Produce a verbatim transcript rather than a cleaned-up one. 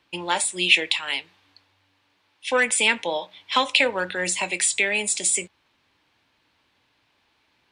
less leisure time. For example, healthcare workers have experienced a significant